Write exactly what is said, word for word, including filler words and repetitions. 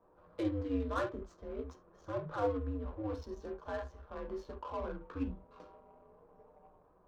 In the United States, some Palomino horses are classified as a color breed.